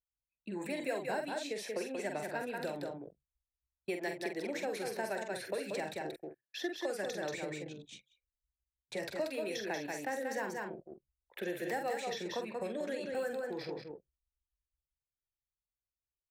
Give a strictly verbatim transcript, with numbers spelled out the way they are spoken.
i uwielbiał bawić się swoimi zabawkami w domu. Jednak kiedy musiał zostawać u swoich dziadków, szybko zaczynał się nudzić. Dziadkowie mieszkali w starym zamku, który wydawał się Szymkowi ponury i pełen kurzu.